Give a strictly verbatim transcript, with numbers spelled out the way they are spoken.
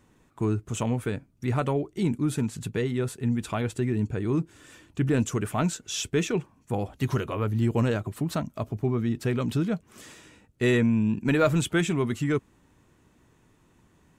gået på sommerferie. Vi har dog en udsendelse tilbage i os, inden vi trækker stikket i en periode. Det bliver en Tour de France special, hvor det kunne da godt være, at vi lige runder Jakob Fuglsang, apropos hvad vi talte om tidligere. Øhm, men i hvert fald en special, hvor vi kigger